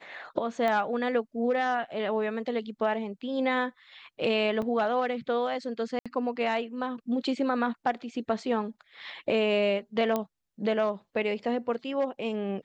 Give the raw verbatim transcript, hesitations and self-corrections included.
O sea, una locura, eh, obviamente el equipo de Argentina, eh, los jugadores, todo eso, entonces como que hay más, muchísima más participación eh, de los, de los periodistas deportivos en,